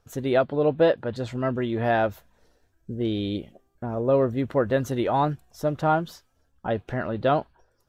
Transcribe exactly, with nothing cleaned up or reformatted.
density up a little bit, but just remember you have the uh, lower viewport density on sometimes. I apparently don't.